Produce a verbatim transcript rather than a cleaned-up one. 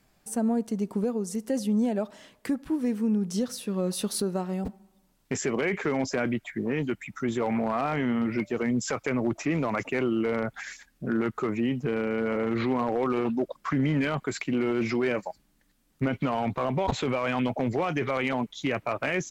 récemment été découvert aux États-Unis. Alors, que pouvez-vous nous dire sur, sur ce variant ? Et c'est vrai qu'on s'est habitué depuis plusieurs mois, je dirais une certaine routine dans laquelle euh, le Covid euh, joue un rôle beaucoup plus mineur que ce qu'il jouait avant. Maintenant, par rapport à ce variant, donc on voit des variants qui apparaissent